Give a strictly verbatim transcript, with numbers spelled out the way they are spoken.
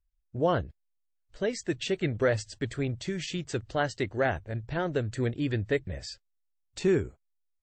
one. Place the chicken breasts between two sheets of plastic wrap and pound them to an even thickness. two.